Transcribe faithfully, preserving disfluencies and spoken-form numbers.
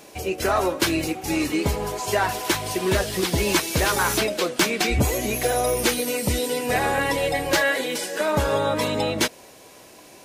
Ikaw ang pinipilit sa simula't huli ng aking pag-ibig. Ikaw ang binibining na ninanais ko.